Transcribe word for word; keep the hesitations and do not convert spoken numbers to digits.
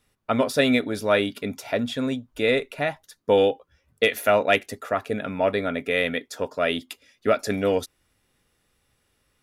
I'm not saying it was like intentionally gate kept, but it felt like to crack into modding on a game, it took like, you had to know